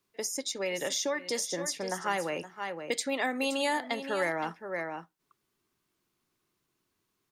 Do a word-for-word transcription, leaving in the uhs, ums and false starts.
is situated a short distance from the highway between Armenia and Pereira.